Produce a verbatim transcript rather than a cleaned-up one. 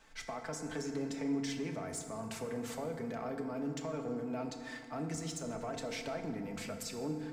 Sparkassenpräsident Helmut Schleweis warnt vor den Folgen der allgemeinen Teuerung im Land. Angesichts einer weiter steigenden Inflation